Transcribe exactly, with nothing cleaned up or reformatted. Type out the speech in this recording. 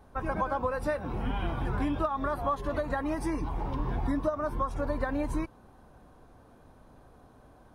একটা কথা বলেছেন, কিন্তু আমরা স্পষ্টতই জানিয়েছি কিন্তু আমরা স্পষ্টতই জানিয়েছি